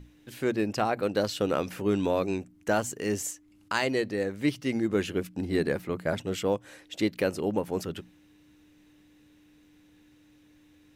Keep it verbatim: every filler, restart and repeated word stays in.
für den Tag und das schon am frühen Morgen. Das ist eine der wichtigen Überschriften hier der Flo Kerschner Show. Steht ganz oben auf unserer